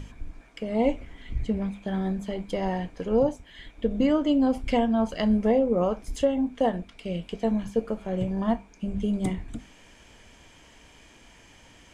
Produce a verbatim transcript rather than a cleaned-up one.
Oke, cuma keterangan saja. Terus, the building of canals and railroads strengthened. Oke, kita masuk ke kalimat intinya.